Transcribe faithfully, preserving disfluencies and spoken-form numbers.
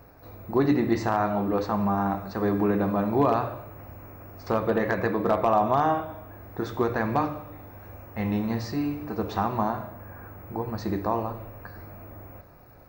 gue jadi bisa ngobrol sama cewek bule damban gue. Setelah P D K T beberapa lama, terus gue tembak, endingnya sih tetap sama, gue masih ditolak.